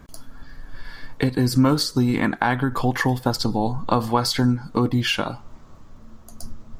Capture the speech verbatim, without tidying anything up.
It is mostly an agricultural festival of western Odisha.